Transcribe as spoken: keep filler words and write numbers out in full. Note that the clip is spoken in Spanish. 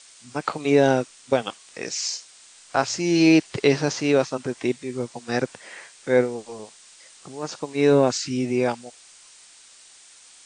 Una comida, bueno, es así, es así bastante típico de comer, pero ¿cómo has comido así, digamos?